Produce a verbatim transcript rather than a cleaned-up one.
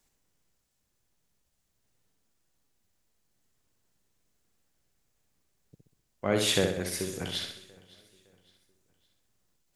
Vay şerefsizler.